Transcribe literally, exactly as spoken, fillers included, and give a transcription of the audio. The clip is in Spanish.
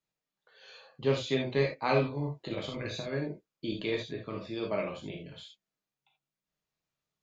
George siente algo que los hombres saben y que es desconocido para los niños.